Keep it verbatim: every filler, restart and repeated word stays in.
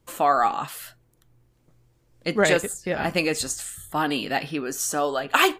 far off. It right, just, yeah. I think it's just funny that he was so like, I